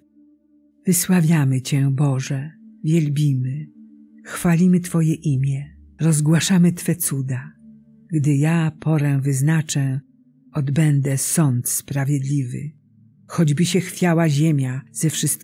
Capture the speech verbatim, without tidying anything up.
Wysławiamy Cię, Boże, wielbimy, chwalimy Twoje imię, rozgłaszamy Twe cuda. Gdy ja porę wyznaczę, odbędę sąd sprawiedliwy. Choćby się chwiała ziemia ze wszystkimi